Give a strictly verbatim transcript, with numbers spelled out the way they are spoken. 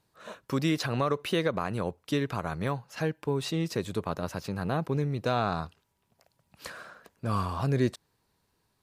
부디 장마로 피해가 많이 없길 바라며 살포시 제주도 바다 사진 하나 보냅니다. 아, 하늘이